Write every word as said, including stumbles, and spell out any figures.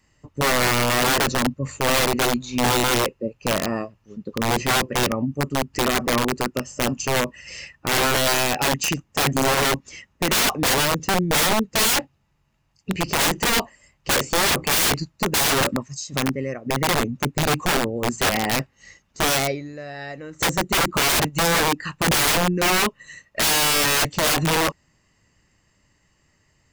era già un po' fuori dai giri perché eh, appunto come dicevo prima un po' tutti no, abbiamo avuto il passaggio al, al cittadino, però mi è venuto in mente più che altro che sì, ok, è tutto bello, ma facevano delle robe veramente pericolose, eh. Cioè, il, non so se ti ricordi, il Capodanno, eh, che avevo